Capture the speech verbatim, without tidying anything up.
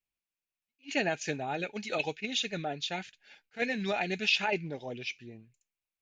Die internationale und die Europäische Gemeinschaft können nur eine bescheidene Rolle spielen.